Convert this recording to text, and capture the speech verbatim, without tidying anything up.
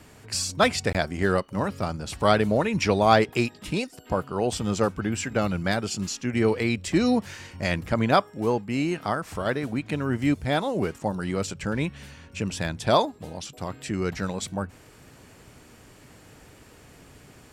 It's nice to have you here up north on this Friday morning, July eighteenth. Parker Olson is our producer down in Madison Studio A two. And coming up will be our Friday Week in Review panel with former U S Attorney Jim Santel. We'll also talk to uh, journalist Mark